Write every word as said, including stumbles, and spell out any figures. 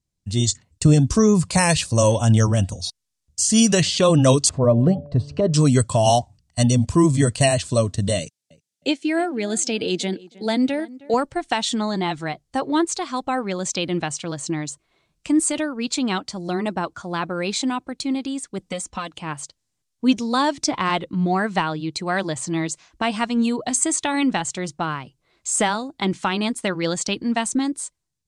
to improve cash flow on your rentals. See the show notes for a link to schedule your call and improve your cash flow today. If you're a real estate agent, lender, or professional in Everett that wants to help our real estate investor listeners, consider reaching out to learn about collaboration opportunities with this podcast. We'd love to add more value to our listeners by having you assist our investors buy, sell, and finance their real estate investments.